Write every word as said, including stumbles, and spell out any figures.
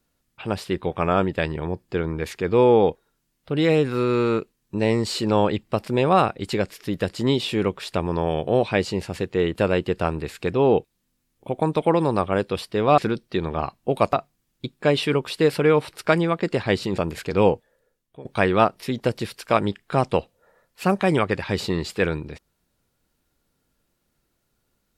話していこうかなみたいに思ってるんですけど、とりあえず年始の一発目はいちがつついたちに収録したものを配信させていただいてたんですけど、ここのところの流れとしてはするっていうのが多かった。いっかい収録してそれをふつかに分けて配信したんですけど、今回はついたち、ふつか、みっかとさんかいに分けて配信してるんです。